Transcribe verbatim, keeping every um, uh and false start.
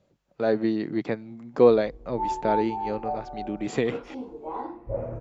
like we we can go like oh we studying you all don't ask me do this eh